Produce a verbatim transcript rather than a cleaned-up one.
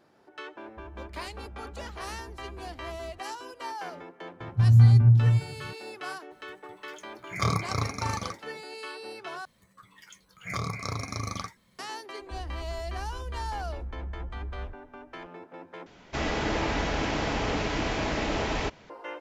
Well, can you put your hands in your head? Oh no, I said dreamer. Nothing but a dreamer. Hands in your head, oh no.